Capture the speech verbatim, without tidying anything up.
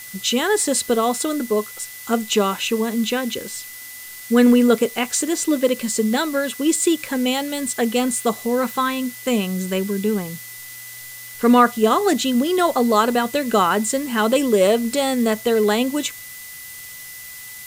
Genesis, but also in the books of Joshua and Judges. When we look at Exodus, Leviticus, and Numbers, we see commandments against the horrifying things they were doing. From archaeology, we know a lot about their gods and how they lived, and that their language